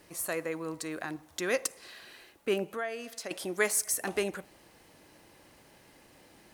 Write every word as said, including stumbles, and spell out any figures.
they say they will do and do it. Being brave, taking risks, and being prepared